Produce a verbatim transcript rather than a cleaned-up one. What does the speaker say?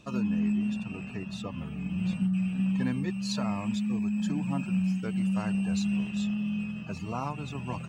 other navies to locate submarines, can emit sounds over two hundred thirty-five decibels, as loud as a rocket.